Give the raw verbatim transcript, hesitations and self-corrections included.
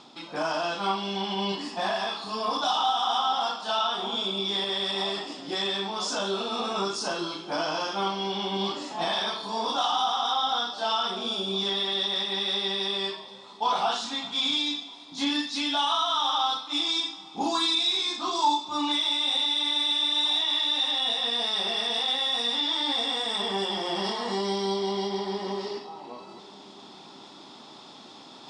करम है खुदा चाहिए, ये मुसलसल करम है खुदा चाहिए। और हश्र की चिलचिलाती हुई धूप में